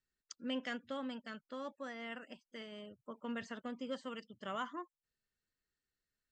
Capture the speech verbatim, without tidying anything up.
Me encantó, me encantó poder este, po- conversar contigo sobre tu trabajo.